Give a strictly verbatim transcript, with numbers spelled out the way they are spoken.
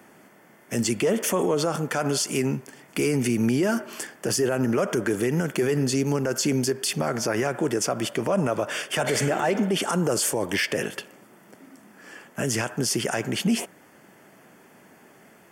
Wenn Sie Geld verursachen, kann es Ihnen gehen wie mir, dass Sie dann im Lotto gewinnen und gewinnen siebenhundertsiebenundsiebzig Mark und sagen, ja gut, jetzt habe ich gewonnen, aber ich hatte es mir eigentlich anders vorgestellt. Nein, Sie hatten es sich eigentlich nicht